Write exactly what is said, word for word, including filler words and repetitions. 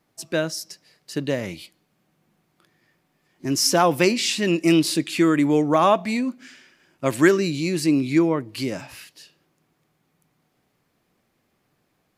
best today. And salvation insecurity will rob you of really using your gift.